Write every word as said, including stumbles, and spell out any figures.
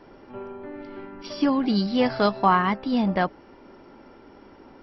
修理耶和华殿的